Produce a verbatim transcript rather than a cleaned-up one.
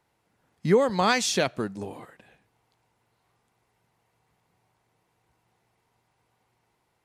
You're my shepherd, Lord.